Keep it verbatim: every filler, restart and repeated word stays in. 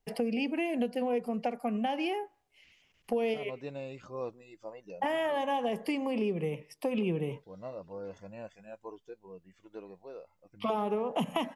estoy libre, no tengo que contar con nadie, pues... No, no tiene hijos ni familia, ¿no? Nada, nada, estoy muy libre, estoy libre. Pues nada, pues genial, genial por usted, pues disfrute lo que pueda. Claro.